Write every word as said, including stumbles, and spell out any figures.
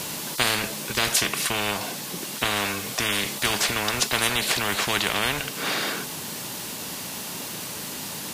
And that's it for um, the built-in ones, and then you can record your own.